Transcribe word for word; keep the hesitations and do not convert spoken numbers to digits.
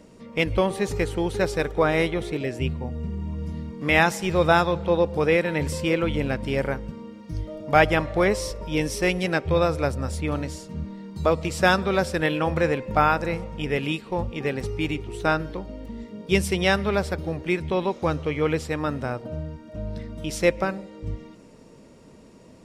Entonces Jesús se acercó a ellos y les dijo: Me ha sido dado todo poder en el cielo y en la tierra. Vayan pues y enseñen a todas las naciones, bautizándolas en el nombre del Padre, y del Hijo, y del Espíritu Santo, y enseñándolas a cumplir todo cuanto yo les he mandado. Y sepan